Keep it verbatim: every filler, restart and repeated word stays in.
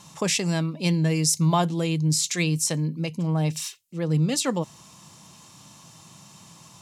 pushing them in these mud-laden streets and making life really miserable.